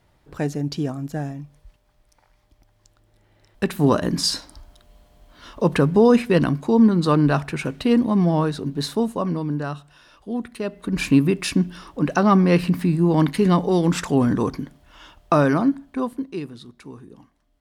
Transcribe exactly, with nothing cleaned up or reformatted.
präsentieren sollen. Et war eins. Ob der Burg werden am kommenden Sonntag zwischen zehn Uhr morgens und bis fünf Uhr am Nachmittag Rotkäppchen, Schneewittchen und andere Märchenfiguren Kinder Ohren strahlen loten. Eulern dürfen ebenso zuhören.